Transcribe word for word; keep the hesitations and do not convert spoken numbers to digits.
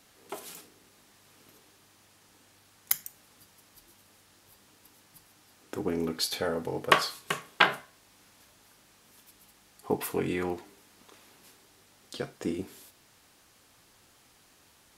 The wing looks terrible, but hopefully you'll get the